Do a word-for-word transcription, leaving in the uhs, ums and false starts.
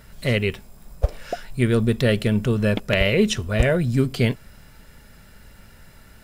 edit. You will be taken to the page where you can